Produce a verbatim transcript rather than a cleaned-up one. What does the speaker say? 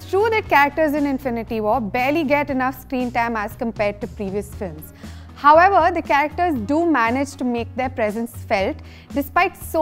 It's true that characters in Infinity War barely get enough screen time as compared to previous films. However, the characters do manage to make their presence felt despite so